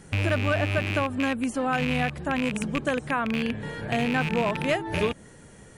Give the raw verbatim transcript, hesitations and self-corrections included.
które były efektowne wizualnie jak taniec z butelkami na głowie.